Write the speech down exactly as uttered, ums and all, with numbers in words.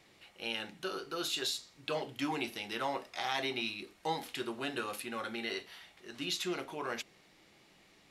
And th those just don't do anything. They don't add any oomph to the window, if you know what I mean. It, these two and a quarter inch